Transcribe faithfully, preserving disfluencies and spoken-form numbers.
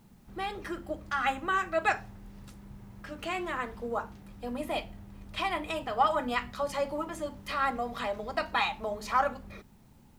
แม่งคือกูอายมากแล้วแบบคือแค่งานกูอะยังไม่เสร็จแค่นั้นเองแต่ว่าวันเนี้ยเขาใช้กูให้ไปซื้อชานมไข่มุกตั้งแต่แปดโมงเช้าแล้ว